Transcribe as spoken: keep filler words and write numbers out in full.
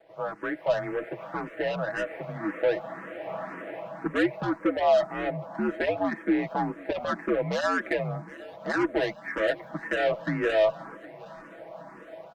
Uh, brake lining with the first camera has to be replaced. The brake system uh, on this English vehicle is similar to American air brake trucks, which has the uh,